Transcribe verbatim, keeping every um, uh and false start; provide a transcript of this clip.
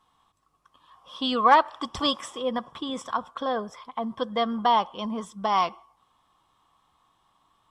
He wrapped the twigs in a piece of cloth and put them back in his bag.